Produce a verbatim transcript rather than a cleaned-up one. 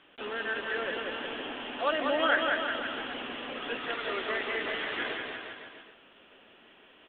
Only more.